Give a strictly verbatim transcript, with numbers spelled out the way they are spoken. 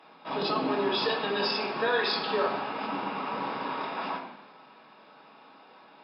When you're sitting in this seat, very secure.